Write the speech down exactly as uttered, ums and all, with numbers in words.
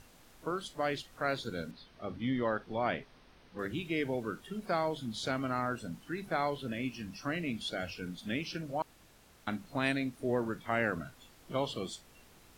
first vice president of New York Life, where he gave over two thousand seminars and three thousand agent training sessions nationwide on planning for retirement. He also